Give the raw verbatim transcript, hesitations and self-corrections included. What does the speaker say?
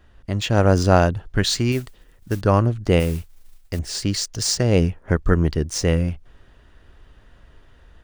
And Shahrazad perceived the dawn of day and ceased to say her permitted say.